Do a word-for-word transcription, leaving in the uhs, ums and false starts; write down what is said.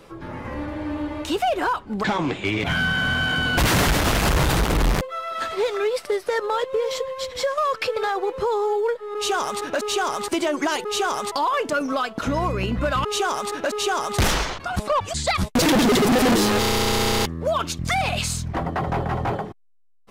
Give it up! Come here! Henry says there might be a sh sh shark in our pool. Sharks? Uh, sharks? They don't like sharks. I don't like chlorine, but I... Sharks? Uh, sharks? Oh, fuck! Watch this!